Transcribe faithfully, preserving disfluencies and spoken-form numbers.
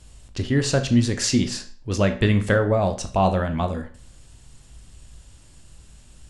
To hear such music cease was like bidding farewell to father and mother.